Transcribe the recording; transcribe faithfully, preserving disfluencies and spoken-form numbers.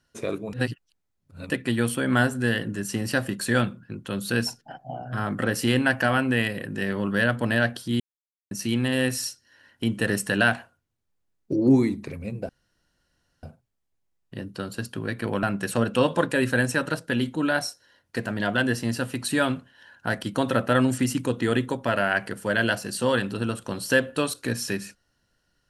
¿Sí alguna? Fíjate que yo soy más de, de ciencia ficción, entonces Ah, ah, recién acaban de, de volver a poner aquí en cines Interestelar, uy, tremenda. y entonces tuve que volante, sobre todo porque a diferencia de otras películas que también hablan de ciencia ficción, aquí contrataron un físico teórico para que fuera el asesor, entonces los conceptos que se